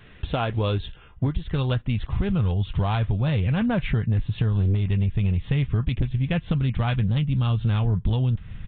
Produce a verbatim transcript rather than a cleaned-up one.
side was, we're just going to let these criminals drive away. And I'm not sure it necessarily made anything any safer, because if you got somebody driving ninety miles an hour, blowing